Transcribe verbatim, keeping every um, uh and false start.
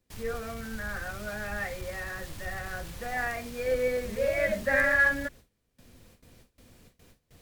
Темная да, да не видно.